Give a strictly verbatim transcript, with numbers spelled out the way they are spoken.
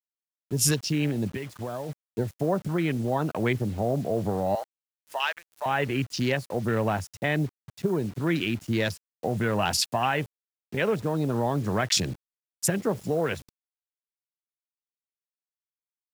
This is a team in the Big twelve. They're four three and one away from home overall. five and five A T S over their last ten. two and three A T S over their last five. Baylor's going in the wrong direction. Central Florida's